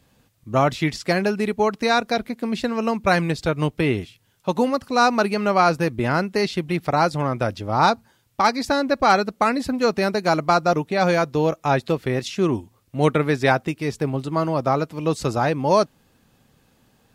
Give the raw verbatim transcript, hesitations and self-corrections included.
Broadsheet scandal ਦੀ report ਤਿਆਰ ਕਰਕੇ commission ਵੱਲੋਂ ਪ੍ਰਾਈਮ ਮਿਨਿਸਟਰ ਨੂੰ ਪੇਸ਼। ਹਕੂਮਤ ਖਿਲਾਫ ਮਰੀਅਮ ਨਵਾਜ਼ ਦੇ ਬਿਆਨ ਤੇ ਸ਼ਿਬਲੀ ਫਰਾਜ਼ ਹੋਣਾ ਦਾ ਜਵਾਬ। ਪਾਕਿਸਤਾਨ ਤੇ ਭਾਰਤ ਪਾਣੀ ਸਮਝੌਤਿਆਂ ਤੇ ਗੱਲਬਾਤ ਦਾ ਰੁਕਿਆ ਹੋਇਆ ਦੌਰ ਅੱਜ ਤੋਂ ਫੇਰ ਸ਼ੁਰੂ। ਮੋਟਰਵੇ ਜ਼ਿਆਦਤੀ ਕੇਸ ਦੇ ਮੁਲਜ਼ਮਾਂ ਨੂੰ ਅਦਾਲਤ ਵੱਲੋਂ ਸਜ਼ਾਏ ਮੌਤ।